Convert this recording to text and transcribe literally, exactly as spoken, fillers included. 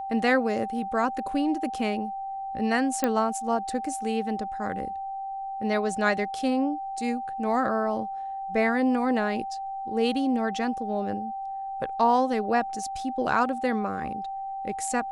And therewith he brought the queen to the king, and then Sir Launcelot took his leave and departed. And there was neither king, duke, nor earl, baron nor knight, lady nor gentlewoman, but all they wept as people out of their mind, except